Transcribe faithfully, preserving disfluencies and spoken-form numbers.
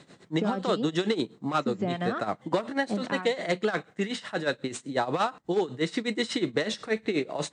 নিহত দুজনেই মাদক বিক্রেতা। ঘটনাস্থল থেকে এক লাখ তিরিশ হাজার পিস ইয়াবা ও দেশি বিদেশি বেশ কয়েকটি